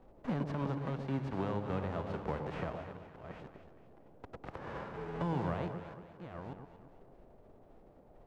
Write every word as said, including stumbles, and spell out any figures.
and some of the proceeds will go to help support the show. All right. Yeah.